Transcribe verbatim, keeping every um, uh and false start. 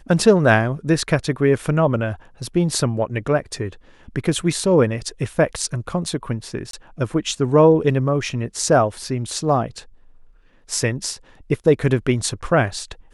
Until now, this category of phenomena has been somewhat neglected, because we saw in it effects and consequences of which the role in emotion itself seemed slight, since, if they could have been suppressed,